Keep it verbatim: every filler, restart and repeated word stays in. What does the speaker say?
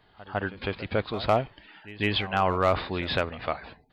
one hundred fifty pixels high. These are now roughly seventy-five.